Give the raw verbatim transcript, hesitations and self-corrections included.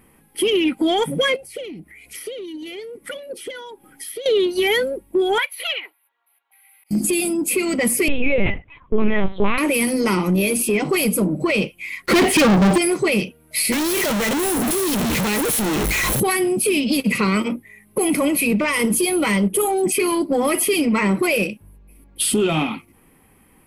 举国欢庆，喜迎中秋，喜迎国庆。金秋的岁月，我们华联老年协会总会和九个分会、十一个文艺团体欢聚一堂，共同举办今晚中秋国庆晚会。是啊，